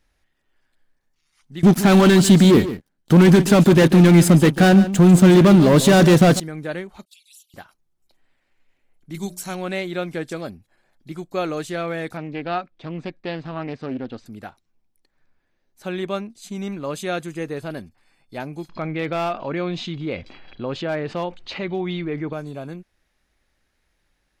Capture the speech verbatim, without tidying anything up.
미국 상원은 십이일 도널드 트럼프 대통령이 선택한 존 설리번 러시아 대사 지명자를 확정했습니다. 미국 상원의 이런 결정은 미국과 러시아와의 관계가 경색된 상황에서 이뤄졌습니다. 설리번 신임 러시아 주재 대사는 양국 관계가 어려운 시기에 러시아에서 최고위 외교관이라는